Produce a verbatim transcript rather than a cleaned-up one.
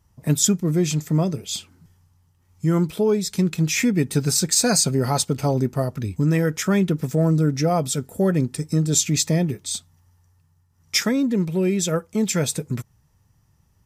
and supervision from others. Your employees can contribute to the success of your hospitality property when they are trained to perform their jobs according to industry standards. Trained employees are interested in